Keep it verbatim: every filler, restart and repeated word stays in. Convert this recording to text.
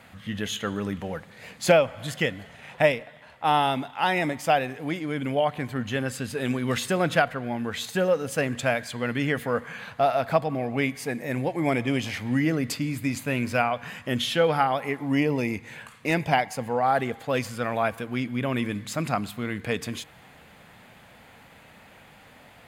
you just are really bored. So, just kidding. Hey, um, I am excited. We, we've been walking through Genesis, and we, we're still in chapter one. We're still at the same text. We're going to be here for a, a couple more weeks, and, and what we want to do is just really tease these things out and show how it really impacts a variety of places in our life that we, we don't even, sometimes we don't even pay attention to.